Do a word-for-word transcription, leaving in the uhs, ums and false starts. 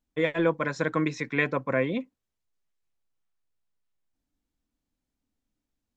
¿Hay algo para hacer con bicicleta por ahí?